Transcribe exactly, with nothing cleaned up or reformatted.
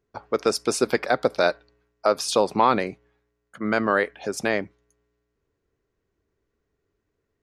with the specific epithet of Stilsmani commemorate his name.